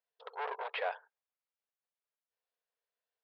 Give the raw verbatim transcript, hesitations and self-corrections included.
Ur hutsa.